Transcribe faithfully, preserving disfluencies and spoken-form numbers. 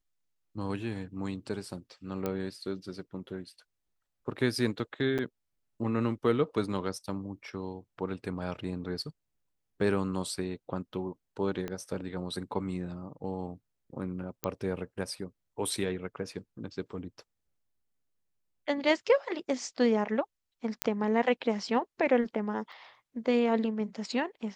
No, oye, muy interesante. No lo había visto desde ese punto de vista. Porque siento que uno en un pueblo pues no gasta mucho por el tema de arriendo y eso, pero no sé cuánto podría gastar, digamos, en comida o, o en la parte de recreación, o si hay recreación en ese pueblito. Tendrías que vali- estudiarlo, el tema de la recreación, pero el tema de alimentación